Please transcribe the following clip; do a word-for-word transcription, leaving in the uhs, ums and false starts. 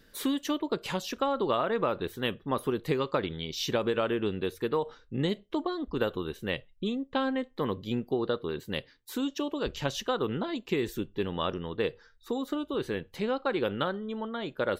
通帳とかキャッシュカードがあればですね、まあそれ手がかりに調べられるんですけど、ネットバンクだとですね、インターネットの銀行だとですね、通帳とかキャッシュカードないケースっていうのもあるので、そうするとですね、手がかりが何にもないから、